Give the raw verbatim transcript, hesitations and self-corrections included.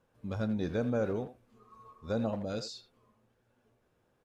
Mhenni d amaru, d aneɣmas.